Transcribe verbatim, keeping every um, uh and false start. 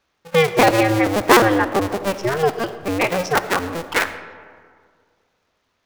Desde habían debutado en la competición los dos primeros Sudafricanos.